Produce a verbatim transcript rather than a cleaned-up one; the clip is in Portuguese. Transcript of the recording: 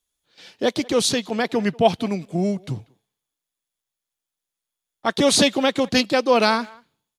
É aqui que eu sei como é que eu me porto num culto. Aqui eu sei como é que eu tenho que adorar.